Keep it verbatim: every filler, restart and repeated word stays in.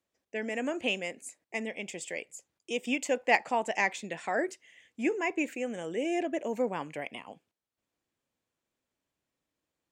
their minimum payments, and their interest rates. If you took that call to action to heart, you might be feeling a little bit overwhelmed right now.